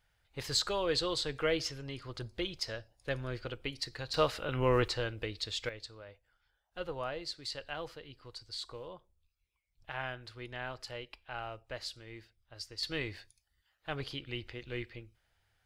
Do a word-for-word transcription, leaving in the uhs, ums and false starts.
If the score is also greater than or equal to beta, then we've got a beta cutoff and we'll return beta straight away. Otherwise, we set alpha equal to the score, and we now take our best move as this move, and we keep loop looping.